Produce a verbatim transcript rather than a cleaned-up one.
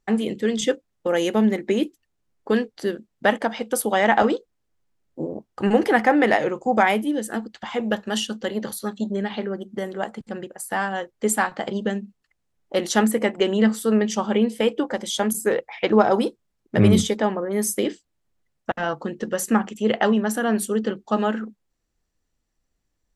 عندي انترنشيب قريبة من البيت. كنت بركب حتة صغيرة قوي، وممكن اكمل ركوب عادي، بس انا كنت بحب اتمشى الطريق ده، خصوصا في جنينة حلوة جدا. الوقت كان بيبقى الساعة تسعة تقريبا. الشمس كانت جميلة، خصوصا من شهرين فاتوا كانت الشمس حلوة قوي ما بين امم. الشتاء وما بين الصيف. فكنت بسمع كتير قوي مثلا سورة القمر.